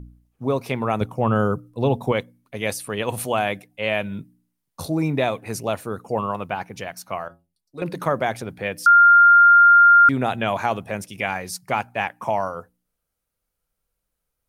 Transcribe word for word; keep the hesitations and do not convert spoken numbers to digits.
Will came around the corner a little quick, I guess, for a yellow flag, and cleaned out his left rear corner on the back of Jack's car. Limped the car back to the pits. Do not know how the Penske guys got that car